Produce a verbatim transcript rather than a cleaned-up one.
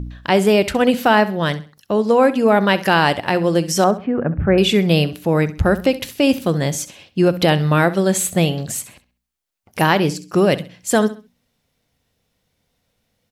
Isaiah twenty-five one. O Lord, you are my God. I will exalt you and praise your name, for in perfect faithfulness you have done marvelous things. God is good. Psalm